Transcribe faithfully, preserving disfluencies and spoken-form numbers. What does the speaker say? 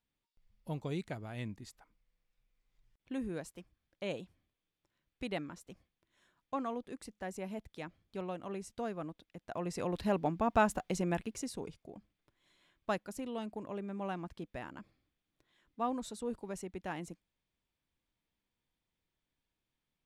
Onko ikävä entistä? Lyhyesti, ei. Pidemmästi. On ollut yksittäisiä hetkiä, jolloin olisi toivonut, että olisi ollut helpompaa päästä esimerkiksi suihkuun. Vaikka silloin, kun olimme molemmat kipeänä. Vaunussa suihkuvesi pitää ensin